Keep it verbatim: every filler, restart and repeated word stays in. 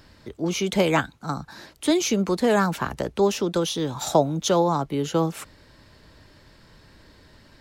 无需退让啊。遵循不退让法的多数都是红州啊，比如说